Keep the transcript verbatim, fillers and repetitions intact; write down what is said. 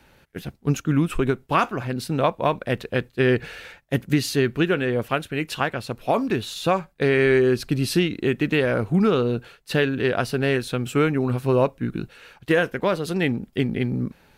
altså, undskyld udtrykket, brabler han sådan op om, at, at, øh, at hvis øh, britterne og franskmænd ikke trækker sig prompte, så øh, skal de se øh, det der hundrede-tal øh, arsenal, som Sovjetunionen har fået opbygget. Og der, der går altså sådan en, en, en